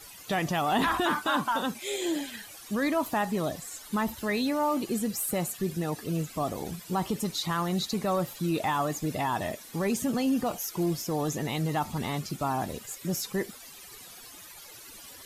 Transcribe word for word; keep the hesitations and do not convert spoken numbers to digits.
Don't tell her. Rude or fabulous? My three-year-old is obsessed with milk in his bottle, like it's a challenge to go a few hours without it. Recently, he got school sores and ended up on antibiotics. The script